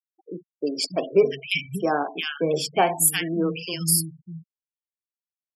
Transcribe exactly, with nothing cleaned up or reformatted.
değişmektir. Ya işte sen biliyorsun.